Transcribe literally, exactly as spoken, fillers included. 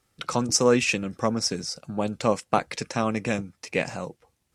consolation and promises and went off back to town again to get help.